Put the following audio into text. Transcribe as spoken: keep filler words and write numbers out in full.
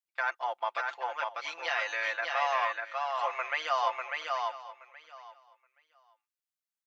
การออกมาประท้วงแบบยิ่งใหญ่เลยแล้วก็คนมันไม่ยอมมันไม่ยอม